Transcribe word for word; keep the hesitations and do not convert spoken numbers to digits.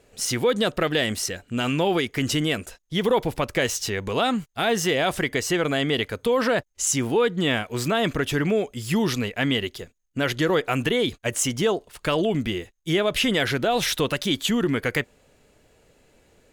Сегодня отправляемся на новый континент. Европа в подкасте была, Азия, Африка, Северная Америка тоже. Сегодня узнаем про тюрьму Южной Америки. Наш герой Андрей отсидел в Колумбии. И я вообще не ожидал, что такие тюрьмы, как